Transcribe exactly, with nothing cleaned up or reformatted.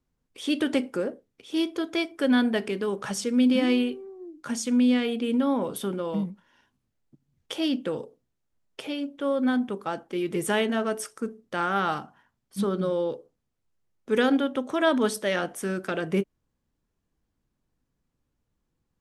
ヒートテックヒートテックなんだけど、カシミうーヤい、ん。カシミヤ入りの、その、うん。ケイト、ケイトなんとかっていうデザイナーが作った、そうん。の、ブランドとコラボしたやつから出